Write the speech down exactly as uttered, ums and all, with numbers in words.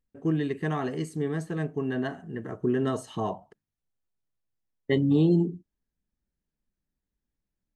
كل اللي كانوا على اسمي مثلا كنا ن- نبقى كلنا اصحاب تانيين.